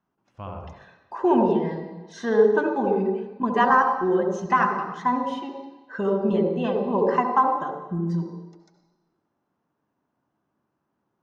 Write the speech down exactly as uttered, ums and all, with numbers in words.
库米人是分布于孟加拉国吉大港山区和缅甸若开邦的民族。